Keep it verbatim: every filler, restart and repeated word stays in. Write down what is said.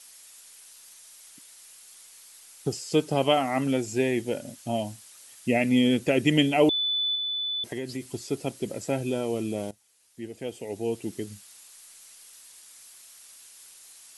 قصتها بقى عاملة ازاي بقى؟ اه يعني تقديم من اول الحاجات دي قصتها بتبقى سهلة ولا بيبقى فيها صعوبات وكده؟